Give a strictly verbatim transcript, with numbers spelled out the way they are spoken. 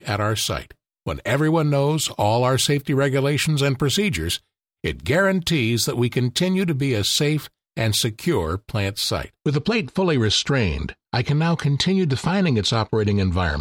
at our site. When everyone knows all our safety regulations and procedures, it guarantees that we continue to be a safe and secure plant site. With the plate fully restrained, I can now continue defining its operating environment